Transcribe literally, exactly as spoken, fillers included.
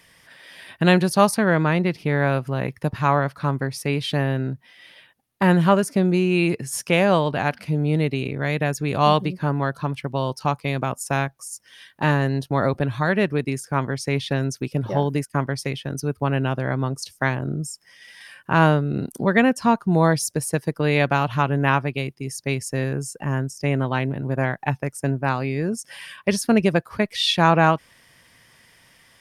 And I'm just also reminded here of, like, the power of conversation and how this can be scaled at community, right? As we all Mhm. become more comfortable talking about sex and more open-hearted with these conversations, we can Yeah. hold these conversations with one another amongst friends. Um, we're gonna talk more specifically about how to navigate these spaces and stay in alignment with our ethics and values. I just wanna give a quick shout out